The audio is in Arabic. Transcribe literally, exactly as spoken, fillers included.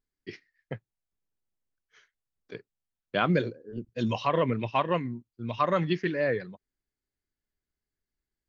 يا عم ال- المحرم المحرم المحرم جه في الآية.